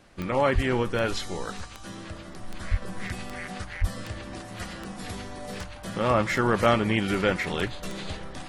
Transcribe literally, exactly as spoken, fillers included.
No idea what that is for. Well, I'm sure we're bound to need it eventually.